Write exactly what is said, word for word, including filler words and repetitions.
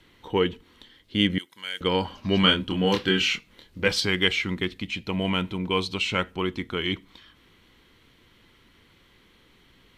hogy hívjuk meg a Momentumot, és beszélgessünk egy kicsit a Momentum gazdaságpolitikai